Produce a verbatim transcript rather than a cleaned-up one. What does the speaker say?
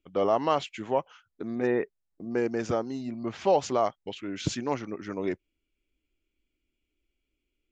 dans la masse, tu vois. Mais, mais mes amis, ils me forcent là, parce que sinon, je, n- je n'aurais